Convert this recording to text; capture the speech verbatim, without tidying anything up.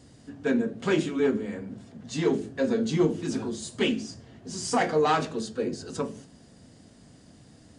than the place you live in geo, as a geophysical space. It's a psychological space. It's a